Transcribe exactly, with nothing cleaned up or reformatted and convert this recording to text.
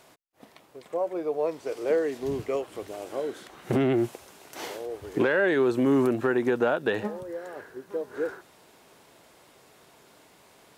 They're probably the ones that Larry moved out from that house. Mm-hmm. Larry was moving pretty good that day. Oh yeah, he come just